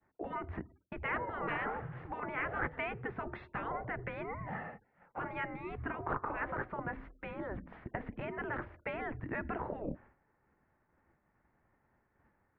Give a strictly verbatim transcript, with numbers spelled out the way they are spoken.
Und in dem Moment, wo ich einfach dort so gestanden bin, habe ich einen Eindruck, einfach so ein Bild, ein innerliches Bild bekommen.